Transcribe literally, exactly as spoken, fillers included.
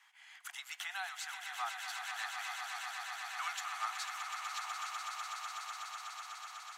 Fordi vi kender jo Saudi-Arabien som nul tolerance.